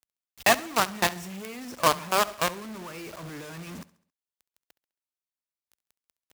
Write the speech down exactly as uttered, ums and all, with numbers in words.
Everyone has his or her own way of learning.